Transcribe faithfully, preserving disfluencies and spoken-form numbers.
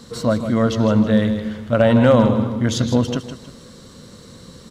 like yours one day, but I know you're supposed to